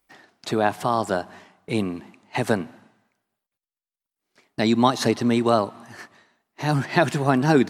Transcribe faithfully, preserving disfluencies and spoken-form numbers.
to our Father in heaven. Now you might say to me, well, how, how do I know